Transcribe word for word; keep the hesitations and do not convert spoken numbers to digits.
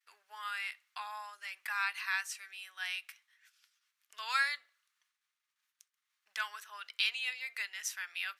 want all that God has for me. Like, Lord, don't withhold any of your goodness from me,